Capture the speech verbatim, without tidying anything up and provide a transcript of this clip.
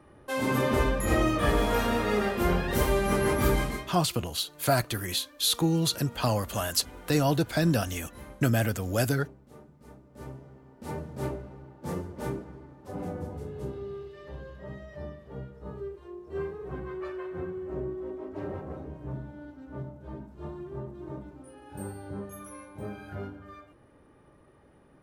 Hospitals, factories, schools, and power plants, they all depend on you, no matter the weather